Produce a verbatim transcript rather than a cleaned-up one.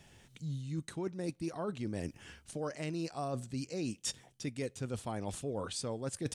you could make the argument for any of the eight to get to the Final Four. So let's get